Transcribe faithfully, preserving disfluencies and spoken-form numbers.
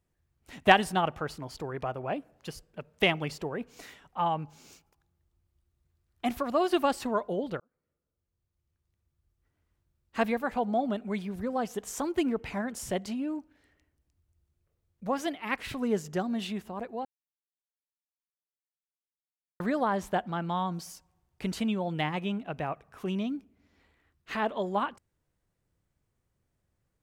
That is not a personal story, by the way, just a family story. Um, and for those of us who are older, have you ever had a moment where you realize that something your parents said to you wasn't actually as dumb as you thought it was? I realized that my mom's continual nagging about cleaning had a lot